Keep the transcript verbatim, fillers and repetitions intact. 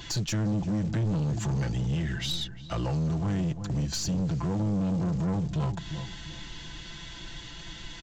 It's a journey we've been on for many years. Along the way, we've seen the growing number of roadblocks